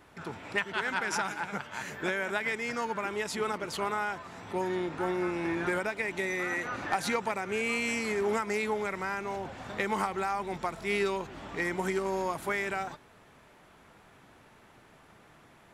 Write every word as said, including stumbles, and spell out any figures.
Voy a empezar. De verdad que Nino para mí ha sido una persona con, con de verdad que, que ha sido para mí un amigo, un hermano. Hemos hablado, compartido, hemos ido afuera.